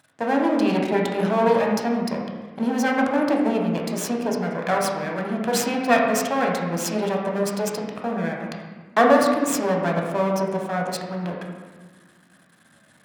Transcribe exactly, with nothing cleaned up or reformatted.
The man indeed appeared to be wholly untenanted, and he was on the point of leaving it to seek his mother elsewhere, when he perceived that Miss Torrington was seated at the most distant corner of it, almost concealed by the folds of the farthest window.